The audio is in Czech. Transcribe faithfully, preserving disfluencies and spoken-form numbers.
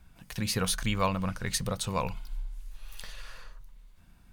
který si rozkrýval nebo na kterých si pracoval?